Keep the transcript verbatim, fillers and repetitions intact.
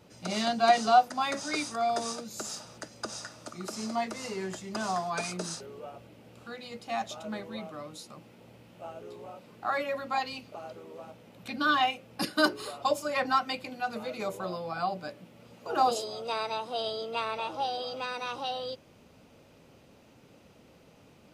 And I love my regrows. If you've seen my videos, you know I'm pretty attached to my rebros. So. Alright everybody, good night. Hopefully I'm not making another video for a little while, but who knows. Hey, nana, hey, nana, hey, nana, hey.